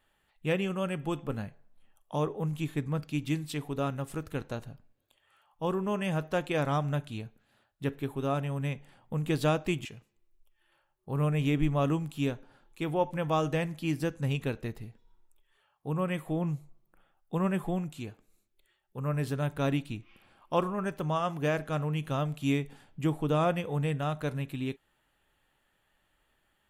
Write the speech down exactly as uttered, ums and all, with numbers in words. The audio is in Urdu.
یعنی انہوں نے بت بنائے اور ان کی خدمت کی جن سے خدا نفرت کرتا تھا، اور انہوں نے حتیٰ کہ آرام نہ کیا جبکہ خدا نے انہیں ان کے ذاتی جو انہوں نے یہ بھی معلوم کیا کہ وہ اپنے والدین کی عزت نہیں کرتے تھے۔ انہوں نے خون انہوں نے خون کیا، انہوں نے زناکاری کی، اور انہوں نے تمام غیر قانونی کام کیے جو خدا نے انہیں نہ کرنے کے لیے